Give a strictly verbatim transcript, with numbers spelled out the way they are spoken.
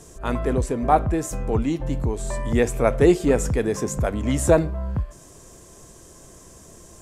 Ante los embates políticos y estrategias que desestabilizan,